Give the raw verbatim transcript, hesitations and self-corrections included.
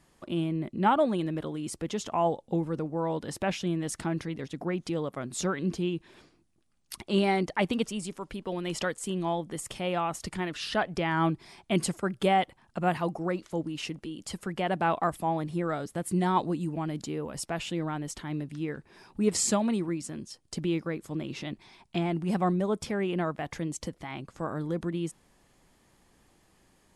in not only in the Middle East, but just all over the world, especially in this country. There's a great deal of uncertainty. And I think it's easy for people when they start seeing all of this chaos to kind of shut down and to forget about how grateful we should be, to forget about our fallen heroes. That's not what you want to do, especially around this time of year. We have so many reasons to be a grateful nation, and we have our military and our veterans to thank for our liberties.